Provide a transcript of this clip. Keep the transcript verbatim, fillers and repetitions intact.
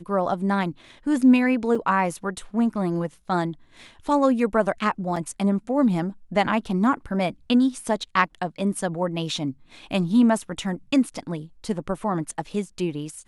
girl of nine, whose merry blue eyes were twinkling with fun. Follow your brother at once and inform him that I cannot permit any such act of insubordination, and he must return instantly to the performance of his duties.